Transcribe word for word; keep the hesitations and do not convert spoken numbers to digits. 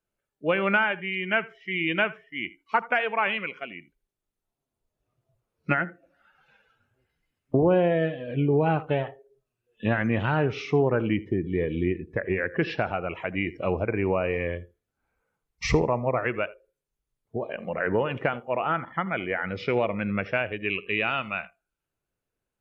وينادي نفسي نفسي حتى إبراهيم الخليل. نعم. والواقع يعني هاي الصورة اللي اللي يعكسها هذا الحديث أو هالرواية صورة مرعبة، مرعبة، وإن كان القرآن حمل يعني صور من مشاهد القيامة